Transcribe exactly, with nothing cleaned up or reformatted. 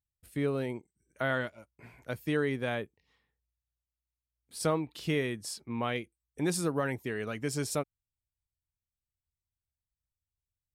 feeling or a theory that some kids might, and this is a running theory, like this is some